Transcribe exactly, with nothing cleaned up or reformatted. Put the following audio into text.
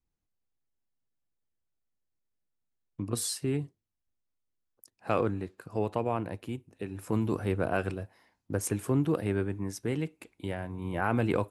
بصي، هقولك هو طبعا اكيد الفندق هيبقى اغلى، بس الفندق هيبقى بالنسبة لك يعني عملي